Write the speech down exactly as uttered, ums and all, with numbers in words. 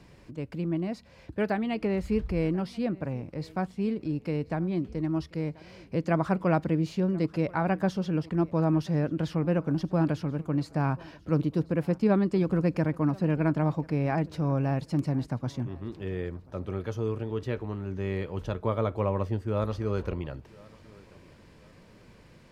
de crímenes, pero también hay que decir que no siempre es fácil y que también tenemos que eh, trabajar con la previsión de que habrá casos en los que no podamos eh, resolver o que no se puedan resolver con esta prontitud. Pero efectivamente yo creo que hay que reconocer el gran trabajo que ha hecho la Ertzaintza en esta ocasión. Uh-huh. eh, tanto en el caso de Urringoetxea como en el de Otxarkoaga, la colaboración ciudadana ha sido determinante.